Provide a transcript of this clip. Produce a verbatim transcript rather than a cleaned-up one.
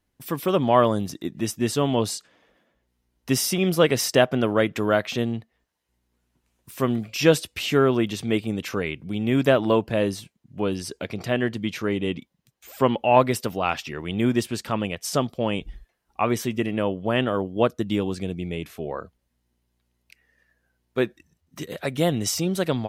for for the Marlins, it, this this almost this seems like a step in the right direction from just purely just making the trade. We knew that Lopez was a contender to be traded from August of last year. We knew this was coming at some point. Obviously didn't know when or what the deal was going to be made for. But again, this seems like a